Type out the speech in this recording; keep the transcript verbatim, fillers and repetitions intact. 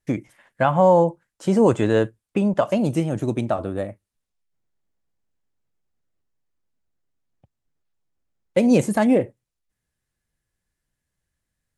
去。然后其实我觉得冰岛，哎，你之前有去过冰岛对不对？哎，你也是三月？